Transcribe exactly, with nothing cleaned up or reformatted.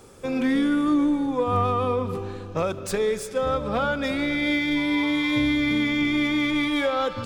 And you of a taste of honey, a